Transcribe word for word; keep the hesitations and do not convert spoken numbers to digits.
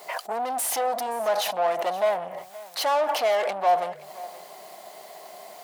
Women still do much more than men. Childcare involving